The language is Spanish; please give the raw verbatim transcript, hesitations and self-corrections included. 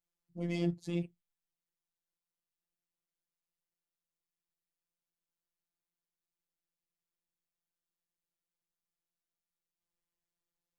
Muy bien, sí.